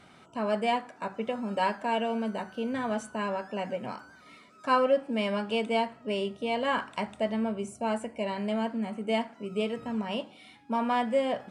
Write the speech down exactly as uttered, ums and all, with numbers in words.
තව දෙයක් අපිට හොඳාකාරවම දකින්න අවස්ථාවක් ලැබෙනවා. කවුරුත් මේ වගේ දෙයක් වෙයි කියලා ඇත්තටම විශ්වාස කරන්නවත් නැති දෙයක් විදියට තමයි මම අද